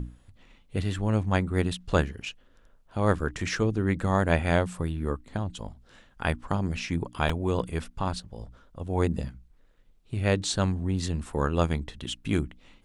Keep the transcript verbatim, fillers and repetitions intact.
It is one of my greatest pleasures. However, to show the regard I have for your counsel, I promise you I will, if possible, avoid them. He had some reason for loving to dispute,